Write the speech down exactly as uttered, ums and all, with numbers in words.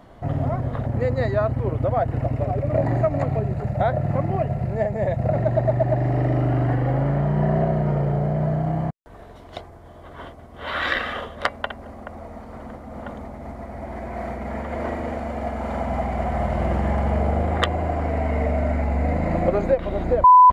Не-не, я Артуру, давайте там. А, я думаю, со мной поедете. А? Со мной? Не-не. Подожди, подожди.